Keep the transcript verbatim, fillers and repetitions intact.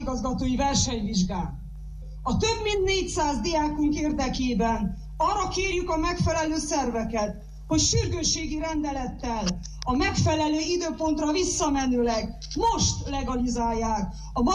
igazgatói versenyvizsgán. A több mint négyszáz diákunk érdekében arra kérjük a megfelelő szerveket, hogy sürgősségi rendelettel a megfelelő időpontra visszamenőleg most legalizálják a